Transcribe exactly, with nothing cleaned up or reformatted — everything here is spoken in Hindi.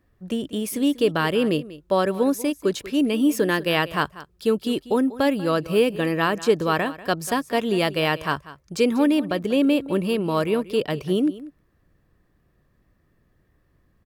दी ईस्वी के बारे में पौरवों से कुछ भी नहीं सुना गया था, क्योंकि उन पर यौधेय गणराज्य द्वारा कब्जा कर लिया गया था, जिन्होंने बदले में उन्हें मौर्यों के अधीन